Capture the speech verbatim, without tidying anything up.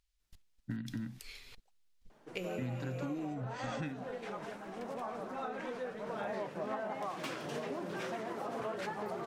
Mm-mm. E... Mentre tu...